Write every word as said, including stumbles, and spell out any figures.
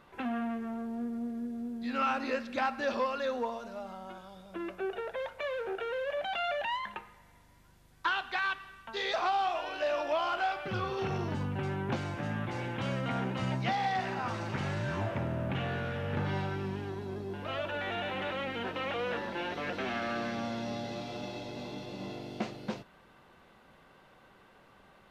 You know, I just got the holy water. I've got the holy water blue. Yeah.